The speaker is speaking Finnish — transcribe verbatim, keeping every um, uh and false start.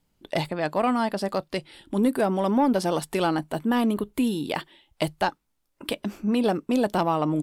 ehkä vielä korona-aika sekoitti, mutta nykyään mulla on monta sellaista tilannetta, että mä en niinku tiedä, että ke, millä, millä tavalla mun